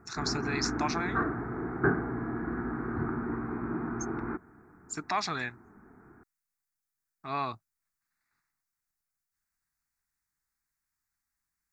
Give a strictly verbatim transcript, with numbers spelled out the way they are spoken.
خمسة دقايق ستاشر يعني ستاشر يعني اه